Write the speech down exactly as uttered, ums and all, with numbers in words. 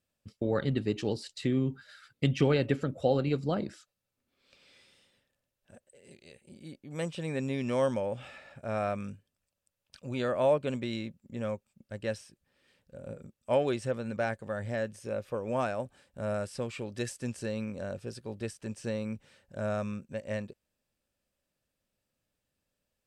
for individuals to enjoy a different quality of life. Mentioning the new normal, um, we are all going to be, you know, I guess, uh, always have in the back of our heads uh, for a while, uh, social distancing, uh, physical distancing, um, and